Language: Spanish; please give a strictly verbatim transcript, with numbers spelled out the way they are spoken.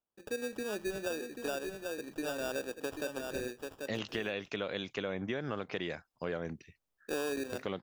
El que, la- el que lo, el que lo vendió no lo quería, obviamente. El que lo,